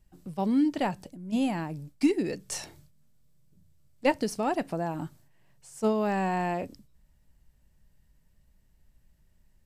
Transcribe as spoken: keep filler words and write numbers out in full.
vandret med Gud. Vet du svaret på det? Så... Eh,